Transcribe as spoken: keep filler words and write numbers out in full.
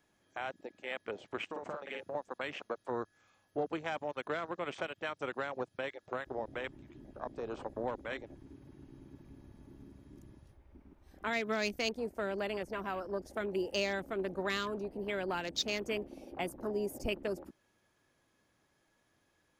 at the campus. We're still trying to get more information, but for what we have on the ground, we're going to send it down to the ground with Megan Pringle. Maybe you can update us on more, Megan. All right, Roy, thank you for letting us know how it looks from the air. From the ground, you can hear a lot of chanting as police take those